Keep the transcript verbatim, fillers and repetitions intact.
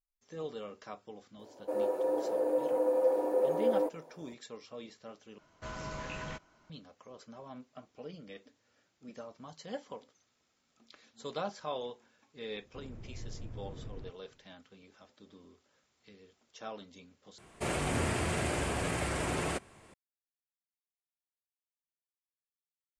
Still, there are a couple of notes that need to sound better. And then after two weeks or so, you start realizing across. Now I'm, I'm playing it without much effort. So that's how uh, playing pieces evolves for the left hand, when you have to do uh, challenging positions.